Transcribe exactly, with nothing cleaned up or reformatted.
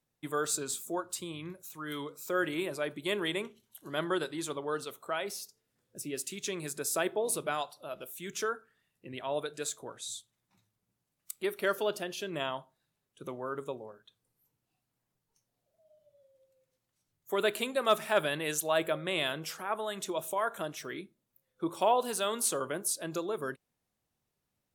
verses fourteen through thirty. As I begin reading, remember that these are the words of Christ as he is teaching his disciples about uh, the future in the Olivet Discourse. Give careful attention now to the word of the Lord. For the kingdom of heaven is like a man traveling to a far country who called his own servants and delivered